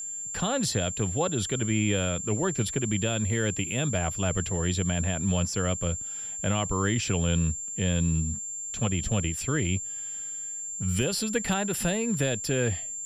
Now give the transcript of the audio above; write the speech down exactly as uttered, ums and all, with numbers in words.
concept of what is going to be uh, the work that's going to be done here at the M B A F laboratories in Manhattan once they're up uh, and operational in in twenty twenty-three. This is the kind of thing that uh,